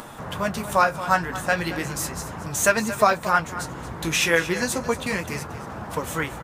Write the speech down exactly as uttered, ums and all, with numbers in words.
twenty-five hundred family businesses in seventy-five countries to share business opportunities for free.